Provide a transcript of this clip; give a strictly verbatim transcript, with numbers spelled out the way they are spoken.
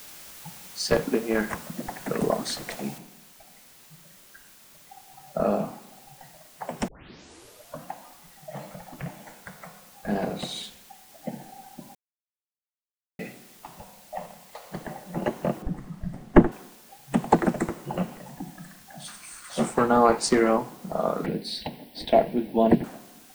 set linear velocity. Uh, as so for now at zero, uh, let's start with one.